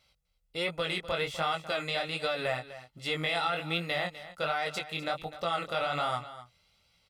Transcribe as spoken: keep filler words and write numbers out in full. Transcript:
एह् बड़ी परेशान करने आह्ली गल्ल ऐ जे में हर म्हीनै कराए च किन्ना भुगतान करा ना आं।